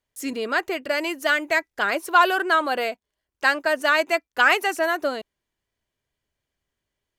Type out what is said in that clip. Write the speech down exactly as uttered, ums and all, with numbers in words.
Cinema थेटरांनी जाण्ट्यांक कांयच वालोर ना मरे, तांकां जाय तें कांयच आसना थंय.